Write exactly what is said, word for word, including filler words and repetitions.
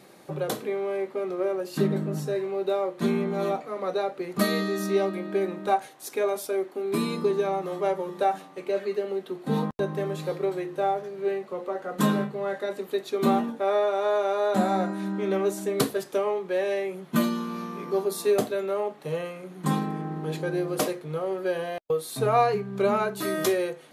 Obra-prima e quando ela chega consegue mudar o clima. Ela ama dar perdida e se alguém perguntar, diz que ela saiu comigo, hoje ela não vai voltar. É que a vida é muito curta, temos que aproveitar. Viver em Copacabana com a casa em frente ao mar. Ah, ah, ah, menina, você me faz tão bem, igual você outra não tem. Mas cadê você que não vem? Vou sair pra te ver.